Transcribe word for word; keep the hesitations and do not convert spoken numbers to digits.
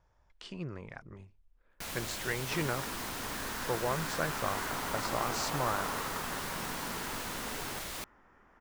keenly at me. And strange enough, for once I thought I saw a smile